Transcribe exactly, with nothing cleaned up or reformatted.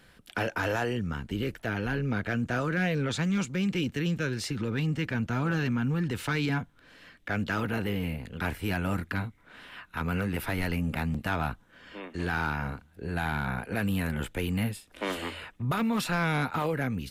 al, al alma, directa al alma. Cantaora en los años veinte y treinta del siglo veinte, cantaora de Manuel de Falla, cantaora de García Lorca. A Manuel de Falla le encantaba la, la, la niña de los peines. Vamos a ahora mismo.